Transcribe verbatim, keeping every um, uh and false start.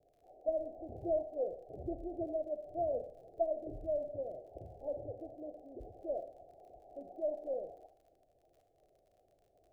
That is the shofar. This is another point by the shofar. I put this makes me sick. The shofar.